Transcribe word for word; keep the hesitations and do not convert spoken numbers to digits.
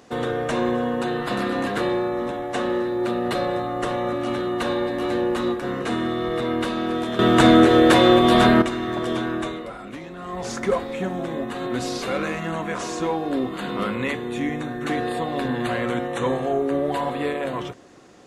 Scorpion, le soleil en Verseau, un Neptune, Pluton et le taureau en Vierge.